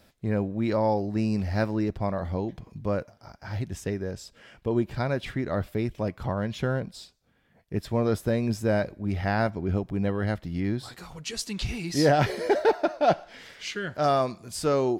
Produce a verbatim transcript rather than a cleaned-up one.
you know, we all lean heavily upon our hope, but I hate to say this, but we kind of treat our faith like car insurance. It's one of those things that we have, but we hope we never have to use. Like, oh, just in case. Yeah. Sure. Um, so